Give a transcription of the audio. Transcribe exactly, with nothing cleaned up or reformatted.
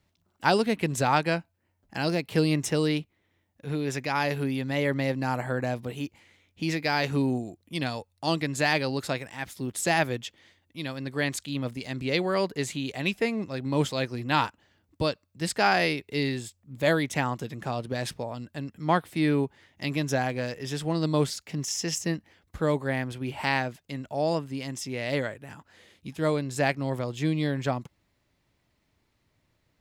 I look at Gonzaga, and I look at Killian Tilly, who is a guy who you may or may have not heard of, but he he's a guy who, you know, on Gonzaga looks like an absolute savage. You know, in the grand scheme of the N B A world, is he anything? Like, most likely not. But this guy is very talented in college basketball, and, and Mark Few and Gonzaga is just one of the most consistent programs we have in all of the N C double A right now. You throw in Zach Norvell Junior and John